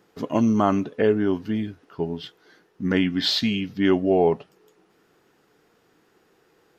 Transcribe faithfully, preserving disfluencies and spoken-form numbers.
Unmanned aerial vehicles may receive the award.